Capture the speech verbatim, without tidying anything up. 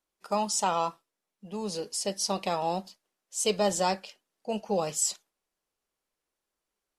Camp Sarrat, douze, sept cent quarante Sébazac-Concourès